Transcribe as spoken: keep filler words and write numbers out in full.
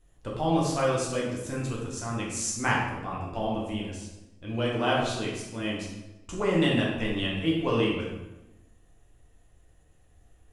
The palm of Silas Wegg descends with a sounding smack upon the palm of Venus, and Wegg lavishly exclaims, "Twin in opinion, equally with